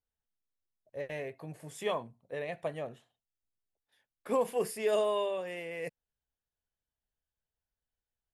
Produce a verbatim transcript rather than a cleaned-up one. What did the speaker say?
Eh, confusión, era en español. Confusión. eh.